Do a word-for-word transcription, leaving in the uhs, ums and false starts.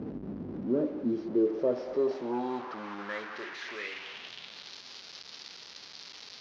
What is the fastest way to United Square?